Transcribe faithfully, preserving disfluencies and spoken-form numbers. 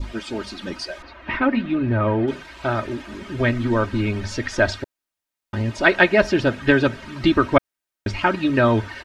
resources make sense. How do you know uh, when you are being successful in science? I, I guess there's a there's a deeper question. How do you know